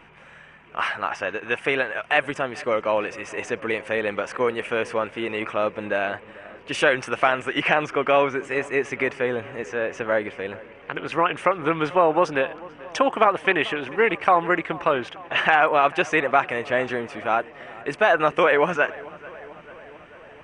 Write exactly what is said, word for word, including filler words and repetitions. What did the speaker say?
Like I said, the feeling every time you score a goal, it's, it's it's a brilliant feeling. But scoring your first one for your new club and uh, just showing to the fans that you can score goals, it's it's, it's a good feeling. It's a it's a very good feeling. And it was right in front of them as well, wasn't it? Talk about the finish. It was really calm, really composed. Uh, well, I've just seen it back in the change room. To be fair, it's better than I thought it was. At